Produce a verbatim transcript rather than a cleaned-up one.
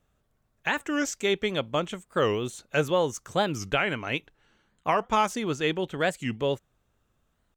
After escaping a bunch of crows, as well as Clem's dynamite, our posse was able to rescue both